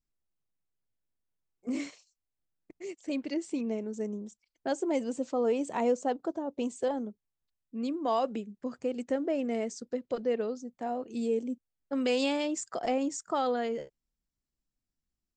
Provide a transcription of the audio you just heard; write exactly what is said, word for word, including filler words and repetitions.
Sempre assim, né, nos animes. Nossa, mas você falou isso? Ah, eu sabe o que eu tava pensando? Nimob, porque ele também, né, é super poderoso e tal, e ele também é, esco- é em escola.